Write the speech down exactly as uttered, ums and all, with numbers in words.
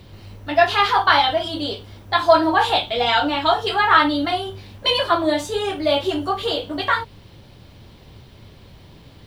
มันก็แค่เข้าไปแล้วก็อีดิทแต่คนเขาก็เห็นไปแล้วไงเขาคิดว่าร้านนี้ไม่ไม่มีความมืออาชีพเลยพิมพ์ก็ผิดดูไม่ตั้ง